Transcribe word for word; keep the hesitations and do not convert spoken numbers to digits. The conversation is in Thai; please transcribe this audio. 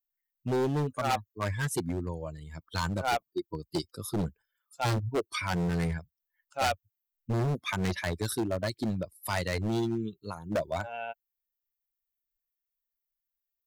มื้อนึงประมาณหนึ่งร้อยห้าสิบยูโรอะไรอย่างเงี้ยครับร้านแบบปกติปกติก็คือเหมือนหกพันอะไรครับครับมื้อหกพันในไทยก็คือเราได้กินแบบไฟน์ไดนิ่งร้านแบบว่า